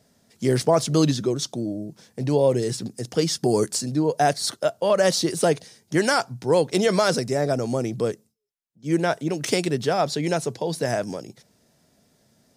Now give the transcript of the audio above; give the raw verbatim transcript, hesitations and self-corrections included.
your responsibility is to go to school and do all this and, and play sports and do all that shit. It's like, you're not broke. In your mind, it's like, damn, I ain't got no money, but you're not, you don't, can't get a job, so you're not supposed to have money.